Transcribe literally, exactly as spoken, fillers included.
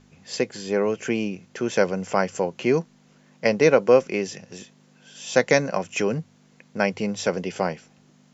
six Zero three two seven five four Q and Date of birth IS Second of June nineteen seventy five